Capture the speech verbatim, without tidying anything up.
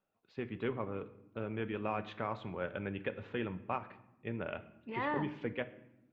say if you do have a uh, maybe a large scar somewhere, and then you get the feeling back in there, yeah. you probably forget